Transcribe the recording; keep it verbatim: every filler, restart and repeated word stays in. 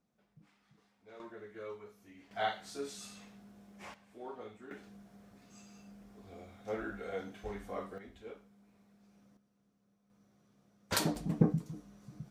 Now we're going to go with the Axis four hundred with a one hundred twenty-five grain tip.